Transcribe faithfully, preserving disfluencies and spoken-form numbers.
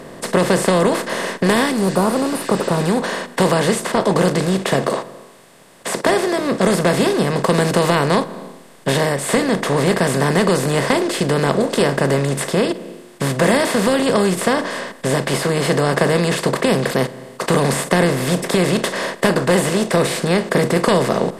profesorów na niedawnym spotkaniu Towarzystwa Ogrodniczego. Z pewnym rozbawieniem komentowano, że syn człowieka znanego z niechęci do nauki akademickiej wbrew woli ojca zapisuje się do Akademii Sztuk Pięknych, którą stary Witkiewicz tak bezlitośnie krytykował.